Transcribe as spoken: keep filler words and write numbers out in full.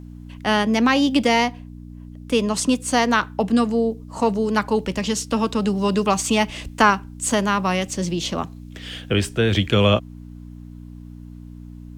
nemají kde ty nosnice na obnovu chovu nakoupit, takže z tohoto důvodu vlastně ta cena vajec se zvýšila. Vy jste říkala,